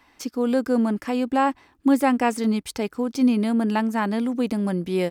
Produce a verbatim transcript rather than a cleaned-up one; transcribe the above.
रुवाथिखौ लोगो मोनखायोब्ला मोजां गाज्रिनि फिथायखौ दिनैनो मोनलांजानो लुबैदोंमोन बियो।